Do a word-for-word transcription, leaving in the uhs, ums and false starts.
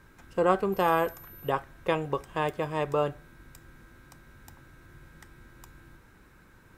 Sau đó chúng ta đặt căn bậc hai cho hai bên.